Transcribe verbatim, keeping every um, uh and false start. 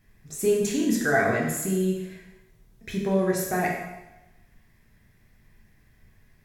seeing teams grow and see people respect